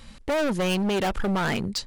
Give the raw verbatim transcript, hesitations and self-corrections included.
Belvane made up her mind.